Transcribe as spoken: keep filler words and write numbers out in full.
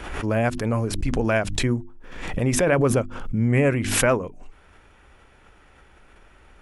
laughed, and all his people laughed too. And he said I was a merry fellow.